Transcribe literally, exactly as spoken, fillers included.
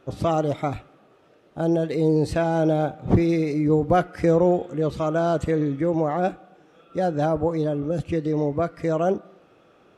الصالحة أن الإنسان في يبكر لصلاة الجمعة، يذهب إلى المسجد مبكرا